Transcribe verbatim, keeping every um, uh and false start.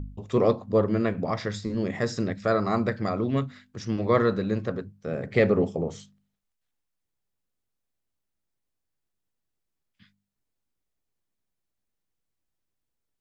دكتور اكبر منك بعشر سنين ويحس انك فعلا عندك معلومة، مش مجرد اللي انت بتكابر وخلاص.